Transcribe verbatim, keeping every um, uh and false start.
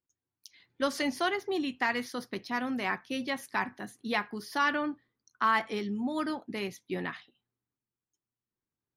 Los censores militares sospecharon de aquellas cartas y acusaron a El Moro de espionaje.